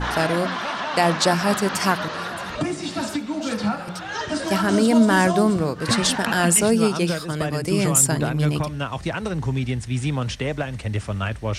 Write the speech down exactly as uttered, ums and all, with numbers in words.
رو در جهت تقویت که همه مردم رو به چشم اعضای یک خانواده انسانی می‌بینه.